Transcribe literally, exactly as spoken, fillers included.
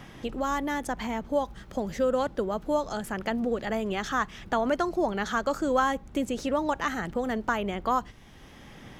คิดว่าน่าจะแพ้พวกผงชูรสหรือว่าพวกเออสารกันบูดอะไรอย่างเงี้ยค่ะแต่ว่าไม่ต้องห่วงนะคะก็คือว่าจริงๆคิดว่างดอาหารพวกนั้นไปเนี่ยก็